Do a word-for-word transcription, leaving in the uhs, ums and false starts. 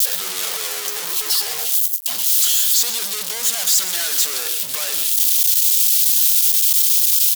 See, they both have some merit to it, but